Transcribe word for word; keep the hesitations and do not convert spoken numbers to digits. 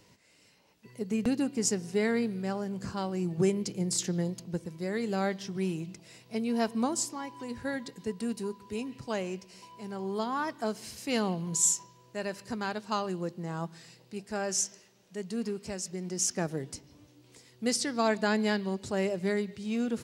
The duduk is a very melancholy wind instrument with a very large reed, and you have most likely heard the duduk being played in a lot of films that have come out of Hollywood now because the duduk has been discovered. Mister Vardanyan will play a very beautiful